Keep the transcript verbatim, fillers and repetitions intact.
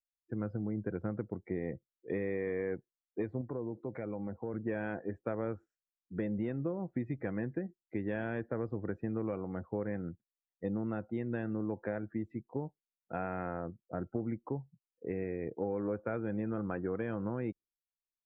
Se me hace muy interesante porque, eh, es un producto que a lo mejor ya estabas vendiendo físicamente, que ya estabas ofreciéndolo a lo mejor en en una tienda, en un local físico a al público, eh, o lo estabas vendiendo al mayoreo, ¿no? Y